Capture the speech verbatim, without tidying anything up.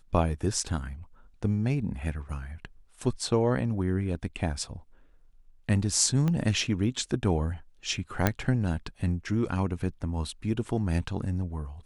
By this time the maiden had arrived, footsore and weary, at the castle, and as soon as she reached the door she cracked her nut and drew out of it the most beautiful mantle in the world.